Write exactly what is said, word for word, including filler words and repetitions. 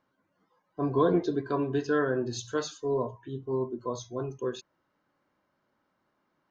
I'm going to become bitter and distrustful of people because one person